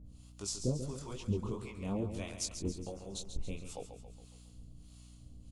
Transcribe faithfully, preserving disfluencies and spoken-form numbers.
The stealth with which Mukoki now advanced was almost painful.